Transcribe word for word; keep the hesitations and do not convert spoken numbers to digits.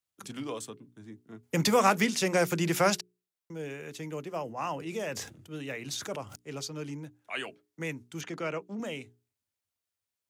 Det lyder også sådan, vil jeg sige. Ja. Jamen, det var ret vildt, tænker jeg, fordi det første, jeg tænkte over, det var wow, ikke at, du ved, jeg elsker dig, eller sådan noget lignende. Ah, jo. Men du skal gøre dig umage.